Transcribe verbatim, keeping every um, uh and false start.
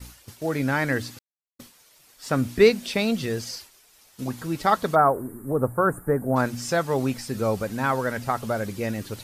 the forty-niners, some big changes. We, we talked about well, the first big one several weeks ago, but now we're going to talk about it again in totality.